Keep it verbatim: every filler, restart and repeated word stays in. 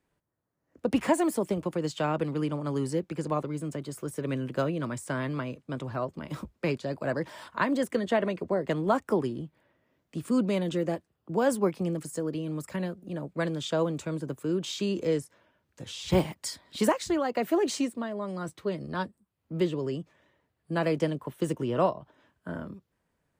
But because I'm so thankful for this job and really don't want to lose it because of all the reasons I just listed a minute ago, you know, my son, my mental health, my paycheck, whatever, I'm just going to try to make it work. And luckily, the food manager that was working in the facility and was kind of, you know, running the show in terms of the food, she is the shit. She's actually like, I feel like she's my long lost twin, not visually, not identical physically at all. Um,